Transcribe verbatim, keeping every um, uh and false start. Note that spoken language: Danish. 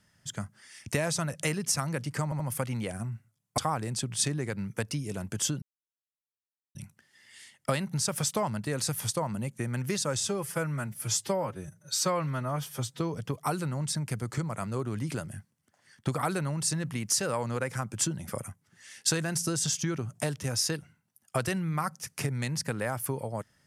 Det er sådan, at alle tanker, de kommer fra din hjerne. Og indtil du tillægger den værdi eller en betydning. Og enten så forstår man det, eller så forstår man ikke det. Men hvis og i så fald man forstår det, så vil man også forstå, at du aldrig nogensinde kan bekymre dig om noget, du er ligeglad med. Du kan aldrig nogensinde blive irriteret over noget, der ikke har en betydning for dig. Så et eller andet sted, så styrer du alt det her selv. Og den magt kan mennesker lære at få over